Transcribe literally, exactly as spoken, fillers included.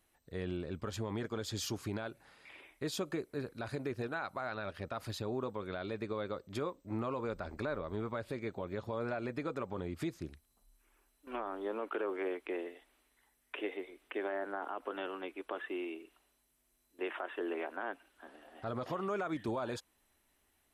el, el próximo miércoles es su final. Eso que la gente dice, nada, va a ganar el Getafe seguro porque el Atlético... Yo no lo veo tan claro. A mí me parece que cualquier jugador del Atlético te lo pone difícil. No, yo no creo que que, que, que vayan a poner un equipo así de fácil de ganar. A lo mejor no el habitual, es